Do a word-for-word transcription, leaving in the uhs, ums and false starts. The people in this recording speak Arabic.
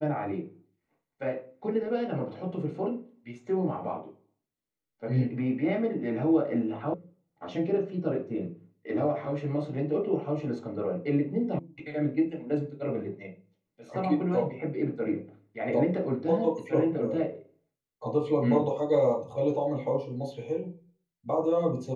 عليه. فكل ده بقى لما بتحطه في الفرن بيستوي مع بعضه، امم. فبيعمل اللي هو الحواوشي. عشان كده في طريقتين، اللي هو الحواوشي المصري اللي انت قلته والحواوشي الاسكندراني، الاثنين طعمهم جامد جدا ولازم تجرب الاثنين. بس طبعا اكيد كل واحد طبعا. بيحب ايه بالطريقه. يعني اللي طب انت قلتها، اضيف الطريقه اللي انت لك قلتها. اضيف لك امم برضه حاجه تخلي طعم الحواوشي المصري حلو. بعد ما بتسويه